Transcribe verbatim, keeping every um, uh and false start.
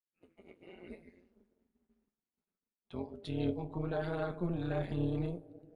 تؤتي أكلها كل حين